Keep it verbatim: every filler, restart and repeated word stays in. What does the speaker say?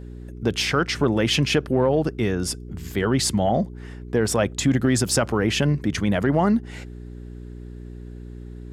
the church relationship world is very small. There's like two degrees of separation between everyone.